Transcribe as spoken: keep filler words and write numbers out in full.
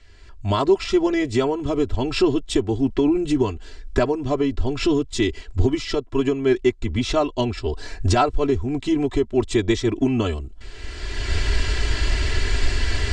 মাদক সেবনে যেমনভাবে ধ্বংস হচ্ছে বহু তরুণ জীবন, তেমনভাবেই ধ্বংস হচ্ছে ভবিষ্যৎ প্রজন্মের একটি বিশাল অংশ, যার ফলে হুমকির মুখে পড়ছে দেশের উন্নয়ন।